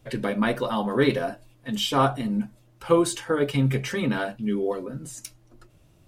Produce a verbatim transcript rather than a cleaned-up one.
directed by Michael Almereyda, and shot in post-Hurricane Katrina New Orleans.